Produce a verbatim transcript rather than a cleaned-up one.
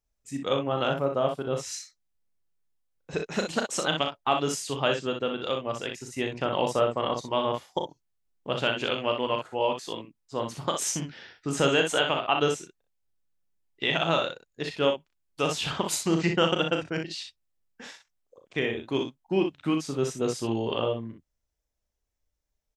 Prinzip irgendwann einfach dafür, dass, dass einfach alles zu heiß wird, damit irgendwas existieren kann, außerhalb von atomarer Form. Wahrscheinlich irgendwann nur noch Quarks und sonst was. Du zersetzt einfach alles. Ja, ich glaube, das schaffst du genau dadurch. Okay, gut, gut, gut zu wissen, dass du ähm,